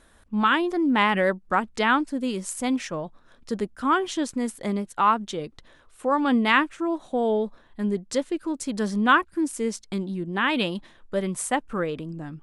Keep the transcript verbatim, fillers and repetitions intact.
Mind and matter, brought down to the essential, to the consciousness and its object, form a natural whole, and the difficulty does not consist in uniting, but in separating them.